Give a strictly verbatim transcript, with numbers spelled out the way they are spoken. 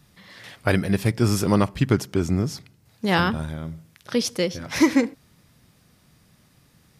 Weil im Endeffekt ist es immer noch People's Business. Ja, Von daher, richtig. Ja.